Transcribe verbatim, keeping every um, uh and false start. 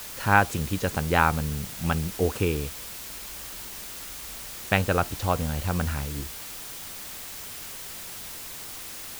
ถ้าสิ่งที่จะสัญญามันมันโอเคแป้งจะรับผิดชอบยังไงถ้ามันหายอีก